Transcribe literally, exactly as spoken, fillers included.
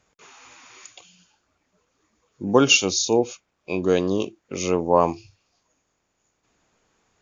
больше сов угони жива